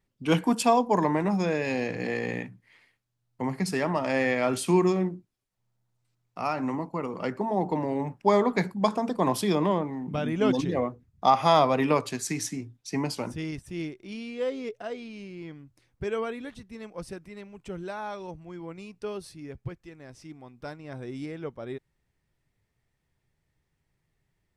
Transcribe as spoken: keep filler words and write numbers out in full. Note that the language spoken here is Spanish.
Yo he escuchado por lo menos de, eh, ¿cómo es que se llama? Eh, al sur, ah, no me acuerdo. Hay como, como un pueblo que es bastante conocido, ¿no? En- ¿Dónde Bariloche. lleva? Ajá, Bariloche, sí, sí, sí me suena. Sí, sí. Y hay, hay. Pero Bariloche tiene, o sea, tiene muchos lagos muy bonitos y después tiene así montañas de hielo para ir.